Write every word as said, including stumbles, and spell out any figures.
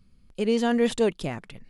It is understood, Captain.